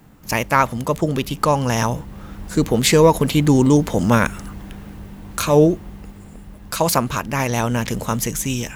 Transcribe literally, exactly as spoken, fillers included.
สายตาผมก็พุ่งไปที่กล้องแล้วคือผมเชื่อว่าคนที่ดูรูปผมอ่ะเขาเขาสัมผัสได้แล้วนะถึงความเซ็กซี่อ่ะ